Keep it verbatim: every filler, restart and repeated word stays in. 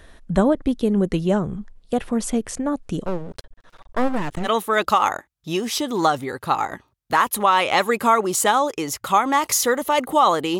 Though it begin with the young, yet forsakes not the old. Or rather, settle for a car. You should love your car. That's why every car we sell is CarMax certified quality